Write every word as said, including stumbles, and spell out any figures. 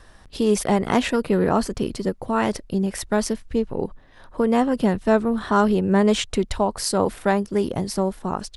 He is an actual curiosity to the quiet, inexpressive people who never can fathom how he managed to talk so frankly and so fast.